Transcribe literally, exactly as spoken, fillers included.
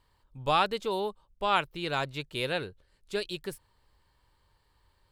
बाद इच ओह् भारती राज्य केरल च इक